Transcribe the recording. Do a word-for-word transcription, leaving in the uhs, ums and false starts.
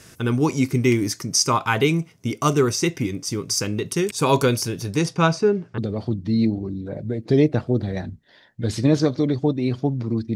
And then what you can do is can start adding the other recipients you want to send it to. So I'll go and send it to this person. ده باخد دي وابتديت اخدها يعني، بس في ناس بقى بتقول لي خد ايه، خد بروتين